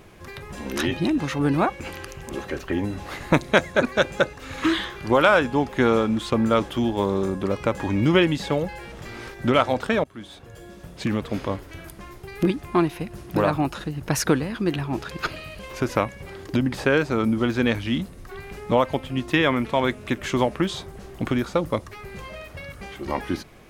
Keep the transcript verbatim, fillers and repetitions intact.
Oui. Très bien, bonjour Benoît. Bonjour Catherine. Voilà, et donc euh, nous sommes là autour euh, de la table pour une nouvelle émission, de la rentrée en plus, si je ne me trompe pas. Oui, en effet, de voilà. La rentrée, pas scolaire, mais de la rentrée. C'est ça. deux mille seize, euh, nouvelles énergies, dans la continuité et en même temps avec quelque chose en plus. On peut dire ça ou pas ? Quelque chose en plus.